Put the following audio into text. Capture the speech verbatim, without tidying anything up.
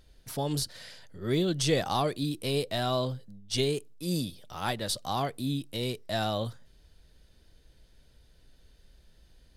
Forms Real J, R E A L J E. All right, that's R E A L